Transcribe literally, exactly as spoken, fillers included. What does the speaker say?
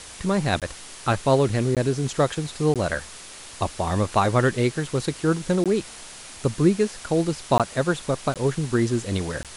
To my habit, I followed Henrietta's instructions to the letter. A farm of five hundred acres was secured within a week. The bleakest, coldest spot ever swept by ocean breezes anywhere,